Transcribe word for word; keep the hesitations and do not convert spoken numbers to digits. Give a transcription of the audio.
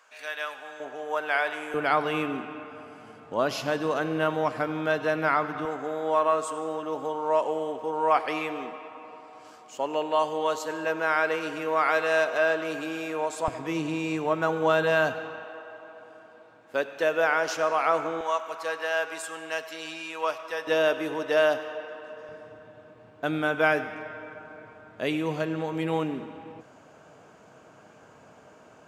له هو العلي العظيم، وأشهد أن محمدًا عبده ورسوله الرؤوف الرحيم، صلى الله وسلم عليه وعلى آله وصحبه ومن والاه، فاتبع شرعه واقتدى بسنته واهتدى بهداه. أما بعد، أيها المؤمنون،